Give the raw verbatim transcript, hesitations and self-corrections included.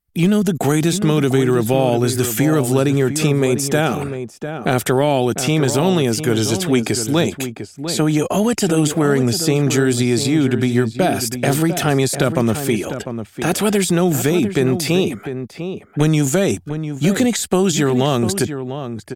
You know, the greatest motivator of all is the fear of letting your teammates down. After all, a team is only as good as its weakest link. So you owe it to those wearing the same jersey as you to be your best every time you step on the field. That's why there's no vape in team. When you vape, you can expose your lungs to